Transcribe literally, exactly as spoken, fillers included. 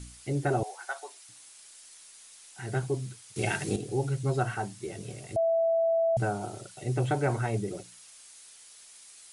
انت لو هتاخد هتاخد يعني وجهة نظر حد، يعني انت انت مشجع محايد دلوقتي،